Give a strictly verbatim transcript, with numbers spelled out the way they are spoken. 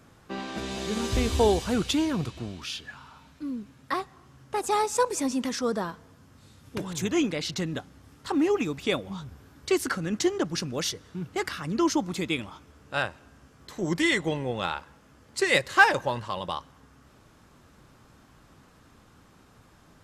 原来背后还有这样的故事啊！嗯，哎，大家相不相信他说的？我觉得应该是真的，他没有理由骗我。这次可能真的不是魔使，连卡尼都说不确定了。哎，土地公公啊，这也太荒唐了吧！